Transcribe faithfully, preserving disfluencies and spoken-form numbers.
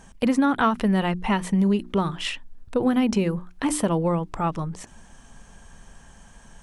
It is not often that I pass Nuit Blanche, but when I do, I settle world problems.